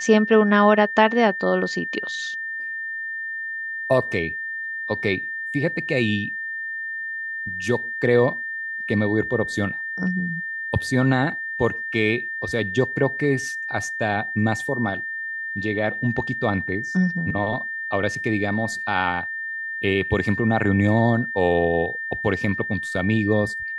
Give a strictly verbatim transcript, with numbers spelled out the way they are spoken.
siempre una hora tarde a todos los sitios. Ok, ok. Fíjate que ahí yo creo que me voy a ir por opción A. Ujú. Opción A, porque, o sea, yo creo que es hasta más formal llegar un poquito antes, Ujú. ¿no? Ahora sí que digamos a, eh, por ejemplo, una reunión o, o, por ejemplo, con tus amigos,